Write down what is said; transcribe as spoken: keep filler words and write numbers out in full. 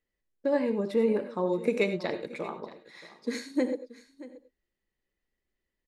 对，我觉得有好，我可以跟你讲一个 drama，就是